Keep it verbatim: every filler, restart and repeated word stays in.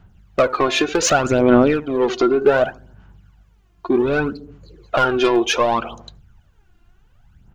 و کاشف سرزمین‌های دورافتاده در گروه پنجاه و چهار